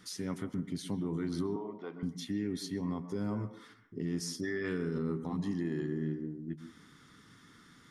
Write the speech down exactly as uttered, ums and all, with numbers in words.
C'est en fait une question de réseau, d'amitié aussi en interne. Et c'est, euh, quand on dit les, les